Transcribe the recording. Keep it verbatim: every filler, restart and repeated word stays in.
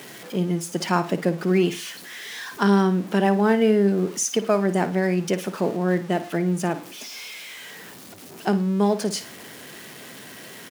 It is the topic of grief. Um, but I want to skip over that very difficult word that brings up a multitude